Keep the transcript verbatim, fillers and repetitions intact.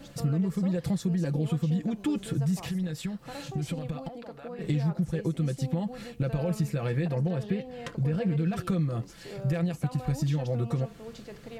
l'homophobie, la transphobie, la grossophobie ou toute discrimination ne sera pas entendable et je vous couperai automatiquement la parole si cela arrivait dans le bon respect des règles de l'Arcom. Dernière petite précision avant de commencer.